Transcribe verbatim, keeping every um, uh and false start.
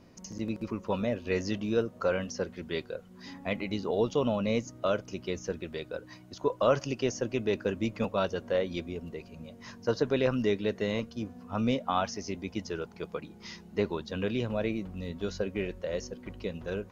R C B की full form है residual current circuit breaker and it is also known as earth leakage circuit breaker. इसको अर्थ leakage circuit breaker भी क्यों कहा जाता है ये भी हम देखेंगे। सबसे पहले हम देख लेते हैं कि हमें आर सी सी बी की जरूरत क्यों पड़ी। देखो जनरली हमारी जो सर्किट रहता है, सर्किट के अंदर